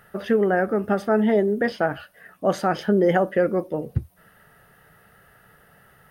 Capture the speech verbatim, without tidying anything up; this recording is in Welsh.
rhywle o gwmpas fan hyn bellach os all hynny helpu o gwbl.